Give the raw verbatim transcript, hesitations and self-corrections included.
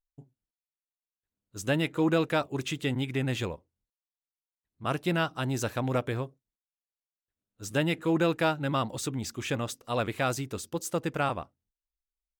Zdeněk Koudelka určitě nikdy nežilo. Martina ani za Chamurapiho? Zdeněk Koudelka nemám osobní zkušenost, ale vychází to z podstaty práva.